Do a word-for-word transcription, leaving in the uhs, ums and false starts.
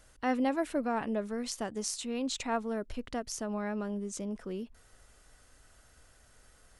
I have never forgotten a verse that this strange traveler picked up somewhere among the Zincli.